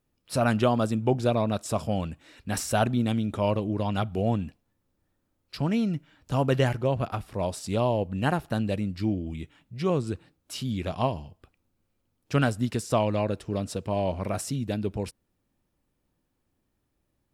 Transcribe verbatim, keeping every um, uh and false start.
سرانجام از این بگذراند سخن، نه سر بینم این کار او را نه بن. چون این تا به درگاه افراسیاب، نرفتن در این جوی جز تیر آب. چون از دیک سالار توران سپاه، رسیدند و پرس